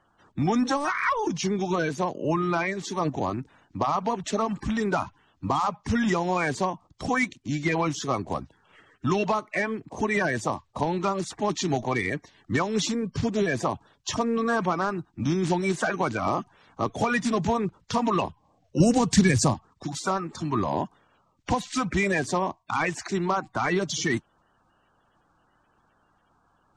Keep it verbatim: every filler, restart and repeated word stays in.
문정아우 중국어에서 온라인 수강권, 마법처럼 풀린다 마풀 영어에서 토익 이 개월 수강권, 로박엠 코리아에서 건강 스포츠 목걸이, 명신푸드에서 첫눈에 반한 눈송이 쌀과자, 퀄리티 높은 텀블러 오버틀에서 국산 텀블러, 퍼스트빈에서 아이스크림 맛 다이어트 쉐이크,